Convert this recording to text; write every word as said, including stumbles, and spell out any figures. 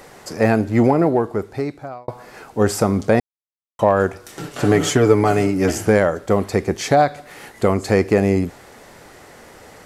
And you want to work with PayPal or some bank card to make sure the money is there. Don't take a check, don't take any